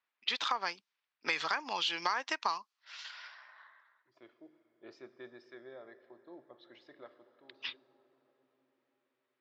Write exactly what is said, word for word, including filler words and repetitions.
du travail. Mais vraiment, je m'arrêtais pas. Hein. C'est fou. Et c'était des C V avec photo ou pas? Parce que je sais que la photo aussi.